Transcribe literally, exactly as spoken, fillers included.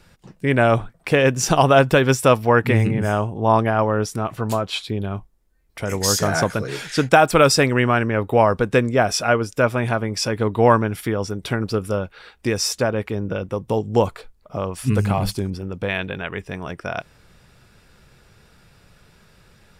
you know, kids, all that type of stuff, working, mm-hmm. you know, long hours, not for much, you know, try to work exactly. on something. So that's what I was saying, reminded me of Gwar. But then, yes, I was definitely having Psycho Goreman feels in terms of the the aesthetic and the, the, the look of mm-hmm. the costumes and the band and everything like that.